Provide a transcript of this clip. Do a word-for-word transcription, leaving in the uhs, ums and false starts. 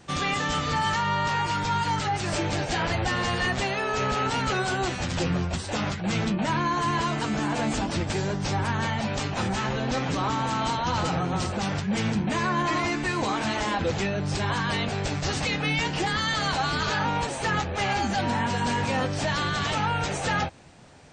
Stop me now, I'm having such a good time, I'm having a ball. Stop me now, if you wanna have a good time, just give me a call. Don't stop me, 'cause I'm having a good time.